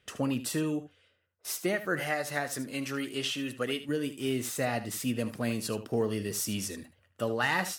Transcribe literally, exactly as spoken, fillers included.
twenty-two. Stanford has had some injury issues, but it really is sad to see them playing so poorly this season. The last